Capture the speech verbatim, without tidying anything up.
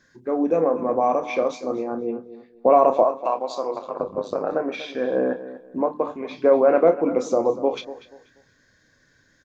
الجو ده ما ما بعرفش اصلا يعني، ولا اعرف اقطع بصل ولا اخرط بصل. انا مش المطبخ مش جوي، انا باكل بس ما بطبخش.